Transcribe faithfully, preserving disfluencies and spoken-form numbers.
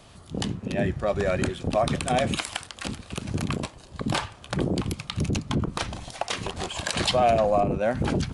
Yeah, you probably ought to use a pocket knife. Get this file out of there.